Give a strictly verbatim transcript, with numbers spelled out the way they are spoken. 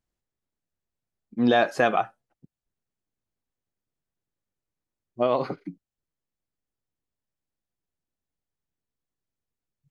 لا، سبعة. اه.